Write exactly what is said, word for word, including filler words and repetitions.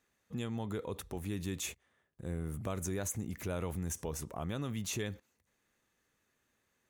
nie mogę odpowiedzieć w bardzo jasny i klarowny sposób, a mianowicie